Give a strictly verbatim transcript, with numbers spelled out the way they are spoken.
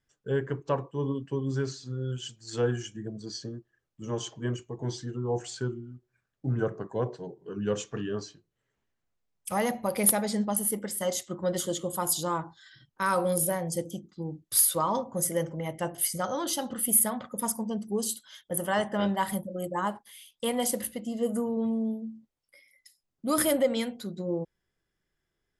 uh, captar todo, todos esses desejos, digamos assim, dos nossos clientes para conseguir oferecer o melhor pacote ou a melhor experiência. Olha, pá, quem sabe a gente possa ser parceiros, porque uma das coisas que eu faço já há alguns anos a título pessoal, considerando que a minha atividade profissional, eu não chamo profissão porque eu faço com tanto gosto, mas a verdade é que também me dá rentabilidade, é nesta perspectiva do, do arrendamento, do,